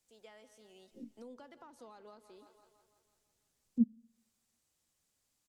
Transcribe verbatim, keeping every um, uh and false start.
Sí, ya decidí. ¿Nunca te pasó algo así?